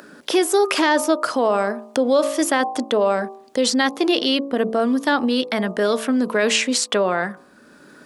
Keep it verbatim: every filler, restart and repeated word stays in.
Kizzle, cazzle, core, the wolf is at the door. There's nothing to eat but a bone without meat and a bill from the grocery store.